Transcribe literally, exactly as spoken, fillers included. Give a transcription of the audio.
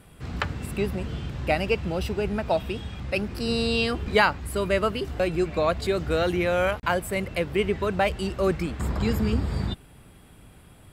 Excuse me, can I get more sugar in my coffee? Thank you. Yeah, so where were we? Uh, you got your girl here. I'll send every report by E O D. Excuse me.